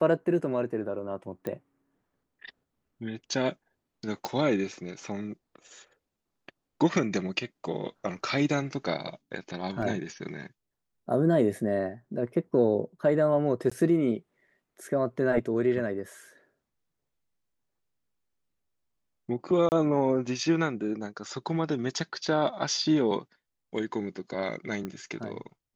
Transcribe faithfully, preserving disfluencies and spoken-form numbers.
払ってると思われてるだろうなと思って。めっちゃ怖いですね。そんごふんでも結構あの階段とかやったら危ないですよね。はい、危ないですね。だから結構階段はもう手すりに捕まってないと降りれないです。僕はあの自重なんでなんかそこまでめちゃくちゃ足を追い込むとかないんですけど、はい、